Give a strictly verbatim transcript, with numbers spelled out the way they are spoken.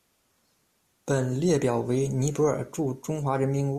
本列表为尼泊尔驻中华人民